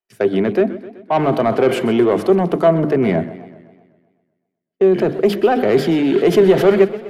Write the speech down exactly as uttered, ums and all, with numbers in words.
Τι θα γίνεται, πάμε να το ανατρέψουμε λίγο αυτό, να το κάνουμε ταινία. Και, έχει πλάκα, έχει, έχει ενδιαφέρον γιατί